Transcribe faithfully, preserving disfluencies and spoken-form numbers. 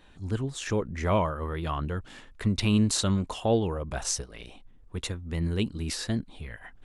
little short jar over yonder contains some cholera bacilli, which have been lately sent here.